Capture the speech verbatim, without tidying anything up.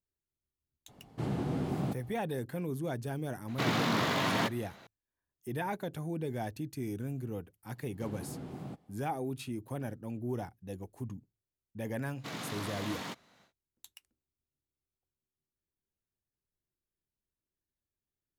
Tafiya daga Kano zuwa Jami'ar Ahmadu Bello Zaria. Idan aka taho daga titin Ring Road aka yi gabas, za a wuce kwanar Ɗangora daga kudu, daga nan sai Zaria.